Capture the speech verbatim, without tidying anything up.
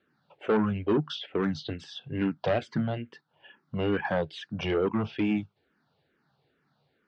Foreign books, for instance, New Testament, Muirhead's Geography.